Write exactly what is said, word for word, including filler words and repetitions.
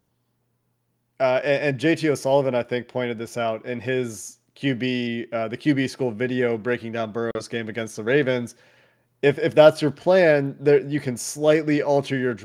Uh, and, and J T O'Sullivan, I think, pointed this out in his Q B, uh, the Q B school video breaking down Burrow's game against the Ravens. If if that's your plan, there you can slightly alter your